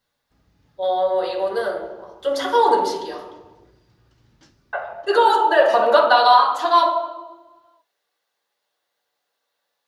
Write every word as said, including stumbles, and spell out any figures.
어, 이거는 좀 차가운 음식이야. 뜨거운데 담갔다가 차갑,